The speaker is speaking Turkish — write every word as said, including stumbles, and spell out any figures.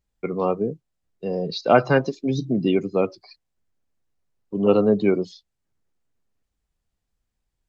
diyorum abi. Ee, işte alternatif müzik mi diyoruz artık? Bunlara ne diyoruz?